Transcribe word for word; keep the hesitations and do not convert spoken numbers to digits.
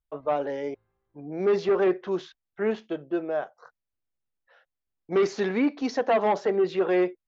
valait mesurer tous plus de deux mètres. Mais celui qui s'est avancé mesurer